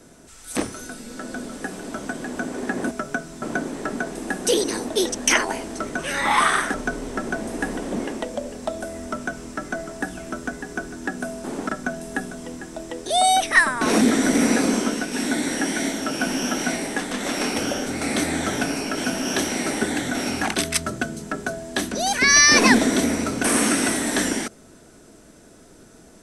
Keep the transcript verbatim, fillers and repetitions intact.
Dino, eat coward!